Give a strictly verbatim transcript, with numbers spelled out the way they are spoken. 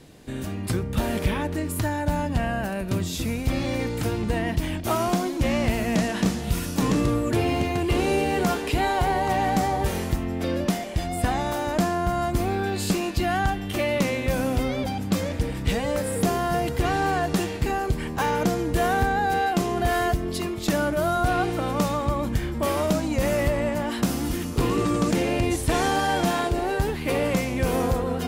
두 팔 가득 사랑하고 싶은데 oh yeah 우린 이렇게 사랑을 시작해요 햇살 가득한 아름다운 아침처럼 oh yeah 우리 사랑을 해요